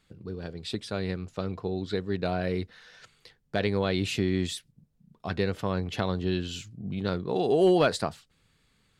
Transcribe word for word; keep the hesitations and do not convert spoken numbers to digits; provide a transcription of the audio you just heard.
We were having six a.m. phone calls every day, batting away issues, identifying challenges, you know, all, all that stuff.